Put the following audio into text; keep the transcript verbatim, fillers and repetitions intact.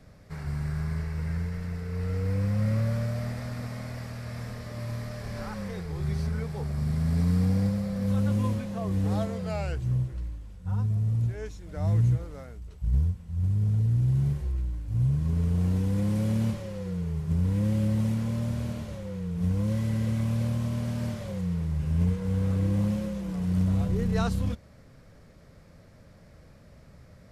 Yaslı